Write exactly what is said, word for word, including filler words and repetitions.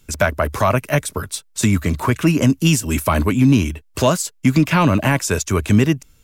is backed by product experts, so you can quickly and easily find what you need. Plus, you can count on access to a committed